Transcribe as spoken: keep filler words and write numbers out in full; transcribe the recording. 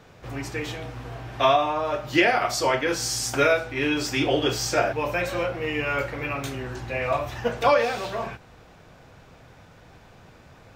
Police station? Uh, yeah, so I guess that is the oldest set. Well, thanks for letting me uh, come in on your day off. Oh yeah, no problem.